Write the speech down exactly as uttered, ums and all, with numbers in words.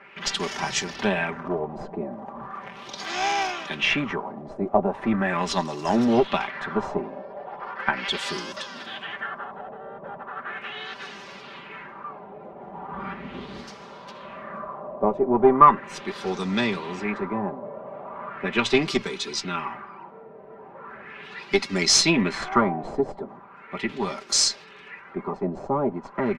next to a patch of bare, warm skin. And she joins the other females on the long walk back to the sea and to food. But it will be months before the males eat again. They're just incubators now. It may seem a strange system, but it works, because inside its egg